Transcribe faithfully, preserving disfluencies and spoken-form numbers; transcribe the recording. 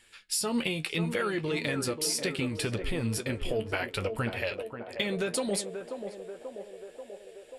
Some ink invariably ends up sticking to the pins and pulled back to the printhead, and that's almost